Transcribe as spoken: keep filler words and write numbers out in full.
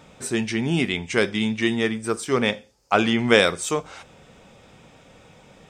engineering, cioè di ingegnerizzazione all'inverso,